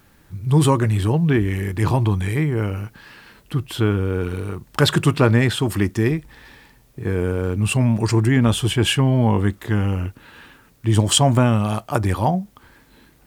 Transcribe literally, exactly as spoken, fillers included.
Nous organisons des, des randonnées euh, toute, euh, presque toute l'année, sauf l'été. Euh, nous sommes aujourd'hui une association avec, euh, disons, cent vingt adhérents.